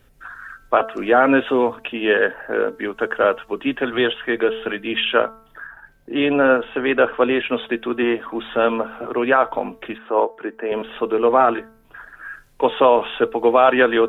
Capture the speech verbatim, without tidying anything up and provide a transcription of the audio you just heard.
patru Janezu, ki je bil takrat voditelj verskega središča, in seveda hvaležnosti tudi vsem rojakom, ki so pri tem sodelovali. Ko so se pogovarjali o